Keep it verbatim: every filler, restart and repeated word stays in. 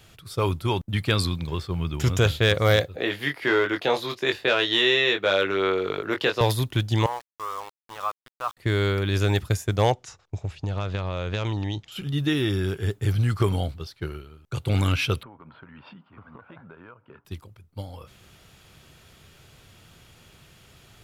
Tout ça autour du quinze août, grosso modo. Tout hein, à fait, ça, ouais. Ça. Et vu que le quinze août est férié, bah le, le quatorze août, le dimanche, on finira plus tard que les années précédentes. Donc on finira vers, vers minuit. L'idée est, est venue comment ? Parce que quand on a un château comme celui-ci, qui est magnifique d'ailleurs, qui a été complètement... Euh,